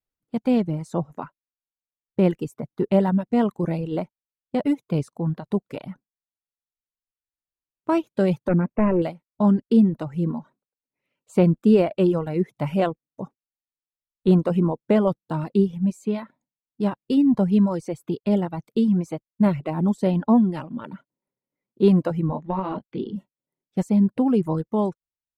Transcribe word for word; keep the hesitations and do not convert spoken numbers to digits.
ja T V-sohva. Pelkistetty elämä pelkureille ja yhteiskunta tukee. Vaihtoehtona tälle on intohimo. Sen tie ei ole yhtä helppo. Intohimo pelottaa ihmisiä ja intohimoisesti elävät ihmiset nähdään usein ongelmana. Intohimo vaatii ja sen tuli voi polttaa.